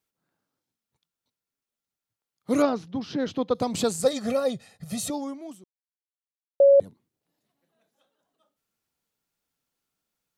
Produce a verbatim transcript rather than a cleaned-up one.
Раз в душе что-то там сейчас заиграй, веселую музыку.